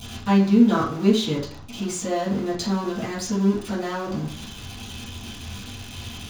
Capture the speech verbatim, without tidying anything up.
"I do not wish it," he said in a tone of absolute finality.